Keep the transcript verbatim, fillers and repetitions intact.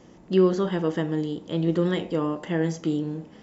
you also have a family and you don't like your parents being